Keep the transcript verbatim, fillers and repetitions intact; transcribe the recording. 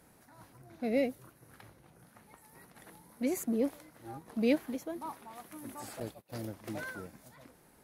Hey, this is beef. Huh? Beef, this one? It's like kind of beef, yeah.